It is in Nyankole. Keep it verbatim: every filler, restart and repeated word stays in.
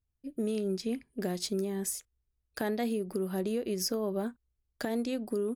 mingi ga kinyaatsi kandi ahaiguru hariyo eizooba kandi iguru